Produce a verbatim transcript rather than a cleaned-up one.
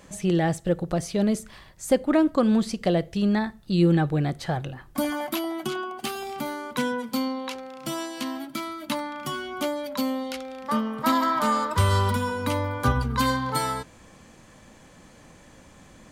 y las preocupaciones se curan con música latina y una buena charla.